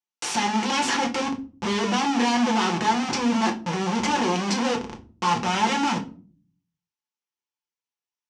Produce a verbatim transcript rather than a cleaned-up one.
Sunglass ഹട്ടും Ray-Ban brand വാഗ്ദാനം ചെയ്യുന്ന വിവിധ റേഞ്ചുകൾ അപാരമാണ്.